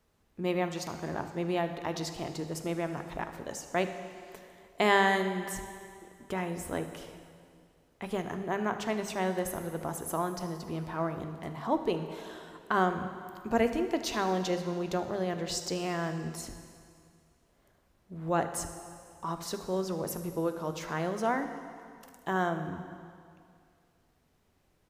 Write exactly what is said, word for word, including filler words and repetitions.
maybe I'm just not good enough. Maybe I, I just can't do this. Maybe I'm not cut out for this, right? And guys, like, again, I'm, I'm not trying to throw this under the bus. It's all intended to be empowering and, and helping. Um, but I think the challenge is when we don't really understand what obstacles or what some people would call trials are. Um,